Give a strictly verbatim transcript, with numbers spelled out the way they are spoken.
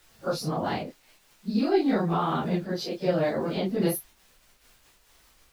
personal life. You and your mom in particular were infamous